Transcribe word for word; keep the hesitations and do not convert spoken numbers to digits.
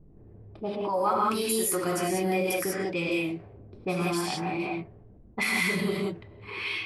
結構ワンピースとか自分で作って出ましたね。